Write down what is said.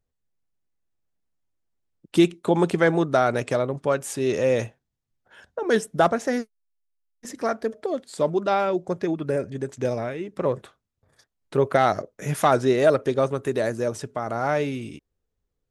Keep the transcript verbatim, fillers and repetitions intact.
Que, como que vai mudar, né? Que ela não pode ser. É. Não, mas dá pra ser reciclado o tempo todo. Só mudar o conteúdo dela- de dentro dela lá e pronto. Trocar, refazer ela, pegar os materiais dela, separar e,